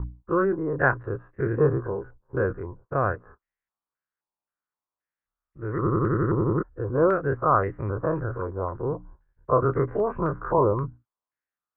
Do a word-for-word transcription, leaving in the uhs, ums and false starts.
drawing the adapters to the difficult sloping sides. The roof is lower at the sides in the center, for example, but the proportion of column